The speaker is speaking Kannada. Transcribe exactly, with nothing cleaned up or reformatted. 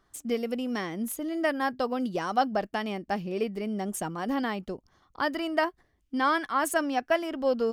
ಗ್ಯಾಸ್ ಡೆಲಿವರಿ ಮ್ಯಾನ್ ಸಿಲಿಂಡರ್‌ನ ತಗೊಂಡ್ ಯಾವಾಗ್ ಬರ್ತಾನೆ ಅಂತ ಹೇಳಿದ್ರಿಂದ್ ನಂಗ್ ಸಮಾಧಾನ ಆಯ್ತು. ಅದ್ರಿಂದ ನಾನ್ ಆ ಸಮ್ಯಕ್ ಅಲ್ಲಿರ್ಬೋದು.